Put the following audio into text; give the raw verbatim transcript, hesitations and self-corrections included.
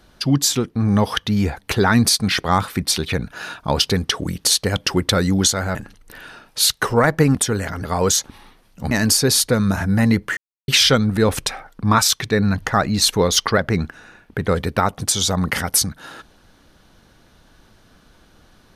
tutzelten noch die kleinsten Sprachwitzelchen aus den Tweets der Twitter-User herein. Scrapping zu lernen raus. Um ein System Manipulation wirft Musk den K Is vor. Scrapping bedeutet Daten zusammenkratzen.